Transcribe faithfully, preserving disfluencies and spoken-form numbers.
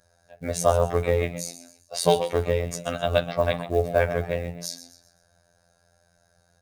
missile brigades, assault brigades, and electronic warfare brigades.